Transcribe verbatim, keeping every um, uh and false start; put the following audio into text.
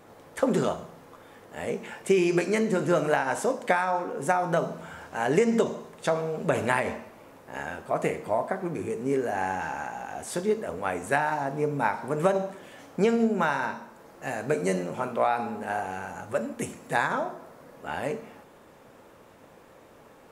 thông thường. Đấy, thì bệnh nhân thường thường là sốt cao, dao động à, liên tục trong bảy ngày, à, có thể có các cái biểu hiện như là xuất huyết ở ngoài da, niêm mạc vân vân. Nhưng mà à, bệnh nhân hoàn toàn à, vẫn tỉnh táo. Đấy.